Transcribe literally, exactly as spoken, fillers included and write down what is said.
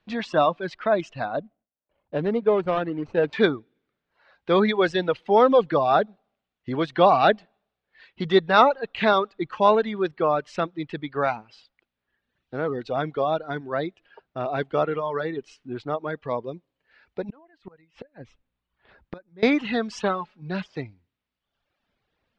yourself as Christ had. And then he goes on and he says, who, though he was in the form of God, he was God, he did not account equality with God something to be grasped. In other words, I'm God, I'm right, uh, I've got it all right, it's there's not my problem. But notice what he says. But made himself nothing.